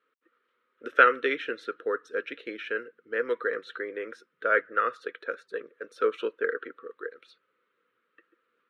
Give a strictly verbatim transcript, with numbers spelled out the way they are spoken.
The foundation supports education, mammogram screenings, diagnostic testing, and social therapy programs.